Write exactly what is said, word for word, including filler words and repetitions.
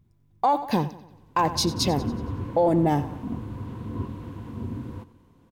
ọka, achịcha, ọna